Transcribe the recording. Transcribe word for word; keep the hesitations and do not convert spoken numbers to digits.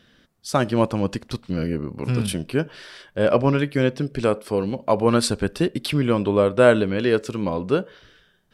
Sanki matematik tutmuyor gibi burada hmm. çünkü. E, abonelik yönetim platformu Abone Sepeti iki milyon dolar değerlemeyle yatırım aldı.